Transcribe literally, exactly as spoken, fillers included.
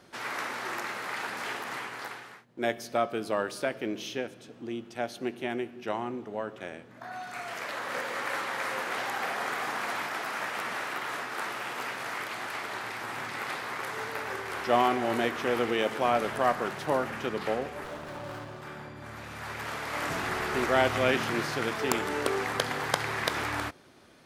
Next up is our second shift lead test mechanic, John Duarte. John will make sure that we apply the proper torque to the bolt. Congratulations to the team.